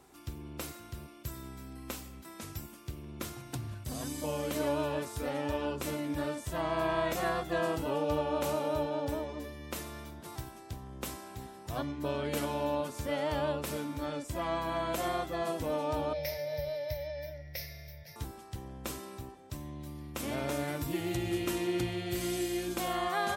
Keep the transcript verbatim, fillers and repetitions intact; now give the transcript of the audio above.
Humble yourselves in the sight of the Lord. Humble yourselves in the sight of the Lord. And He